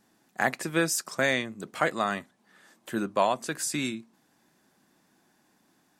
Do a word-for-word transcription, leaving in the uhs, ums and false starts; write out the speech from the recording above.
Activists claim the pipeline through the Baltic Sea